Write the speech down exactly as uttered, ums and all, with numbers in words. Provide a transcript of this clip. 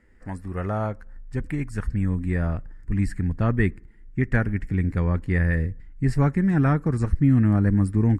मजदूर हलाक जबकि एक जख्मी हो गया। पुलिस के मुताबिक ये टारगेट किलिंग का वाकया है। इस वाक़े में हलाक और जख्मी होने वाले मजदूरों